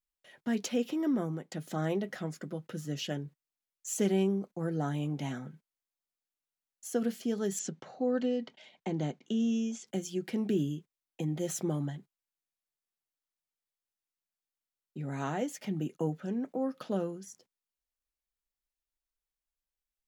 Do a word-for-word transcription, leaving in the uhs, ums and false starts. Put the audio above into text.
By taking a moment to find a comfortable position, sitting or lying down, so to feel as supported and at ease as you can be in this moment. Your eyes can be open or closed.